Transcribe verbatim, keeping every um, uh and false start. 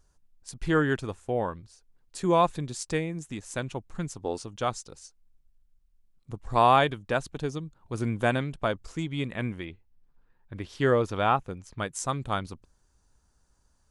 superior to the forms, too often disdains the essential principles of justice. The pride of despotism was envenomed by plebeian envy, and the heroes of Athens might sometimes